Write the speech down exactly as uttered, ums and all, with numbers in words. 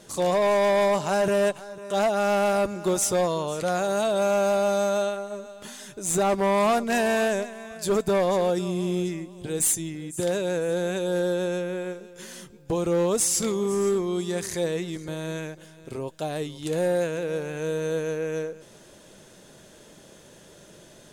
خواهر غم گسارم زمان جدایی رسیده برو سوی خیمه رقیه